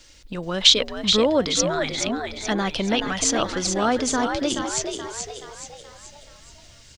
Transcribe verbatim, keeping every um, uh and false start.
Your worship, broad is mine, and I can make myself as wide as I please.